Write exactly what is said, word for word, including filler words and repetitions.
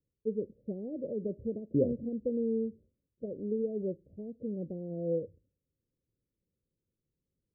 is it Chad or the production yeah. company that Leah was talking about?